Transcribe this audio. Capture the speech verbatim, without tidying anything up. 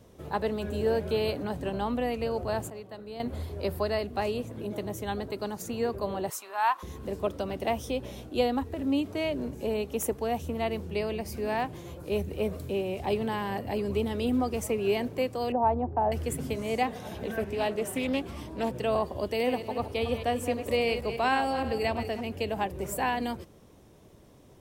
Ha permitido que nuestro nombre de Lego pueda salir también eh, fuera del país, internacionalmente conocido como la ciudad del cortometraje, y además permite eh, que se pueda generar empleo en la ciudad. Es, es, eh, hay, una, hay un dinamismo que es evidente todos los años, cada vez que se genera el Festival de Cine. Nuestros hoteles, los pocos que hay, están siempre copados. Logramos también que los artesanos